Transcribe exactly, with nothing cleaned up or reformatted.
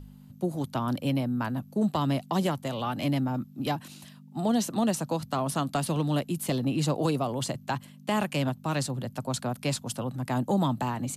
puhutaan enemmän, kumpaa me ajatellaan enemmän ja monessa, monessa kohtaa on saanut, tai se on ollut mulle itselleni iso oivallus, että tärkeimmät parisuhdetta koskevat keskustelut mä käyn oman pääni